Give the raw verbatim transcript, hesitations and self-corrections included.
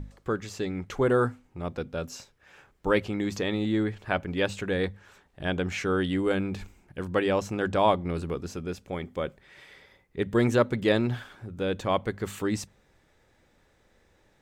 purchasing Twitter. Not that that's breaking news to any of you. It happened yesterday, and I'm sure you and everybody else and their dog knows about this at this point, but it brings up again the topic of free speech.